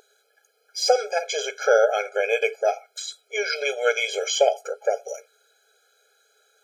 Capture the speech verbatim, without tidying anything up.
Some patches occur on granitic rocks, usually where these are soft or crumbling.